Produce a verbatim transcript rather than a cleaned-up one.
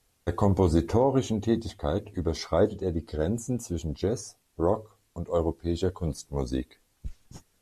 der kompositorischen Tätigkeit überschreitet er die Grenzen zwischen Jazz, Rock und europäischer Kunstmusik.